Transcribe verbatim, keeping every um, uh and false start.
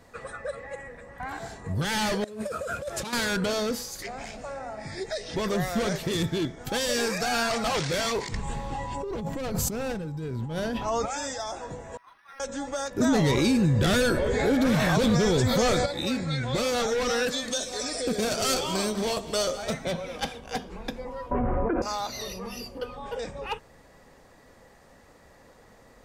gravel, tire dust, motherfucking pants down, no doubt. Who the fuck son is this, man? I got you back this nigga out. Eating dirt. This nigga doing fuck. Eating blood water. Up, man. Walked up. uh,